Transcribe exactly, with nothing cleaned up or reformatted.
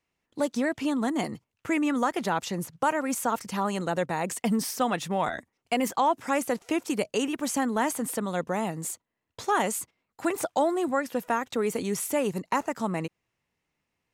Like European linen, premium luggage options, buttery soft Italian leather bags, and so much more. And is all priced at fifty to eighty percent less than similar brands. Plus, Quince only works with factories that use safe and ethical manufacturing.